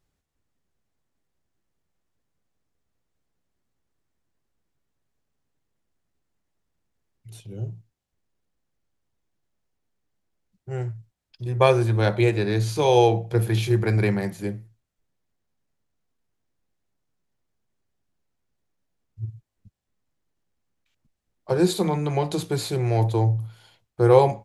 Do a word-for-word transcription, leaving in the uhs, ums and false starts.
Sì. Mm. Di base si vai a piedi adesso o preferisci prendere i mezzi? Adesso non molto spesso in moto, però